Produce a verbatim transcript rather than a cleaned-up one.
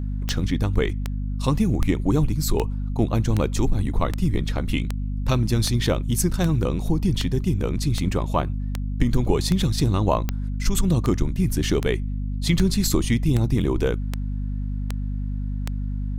城市单位，航天五院五一零所共安装了九百余块电源产品，他们将新上一次太阳能或电池的电能进行转换，并通过新上线缆网输送到各种电子设备，形成其所需电压电流的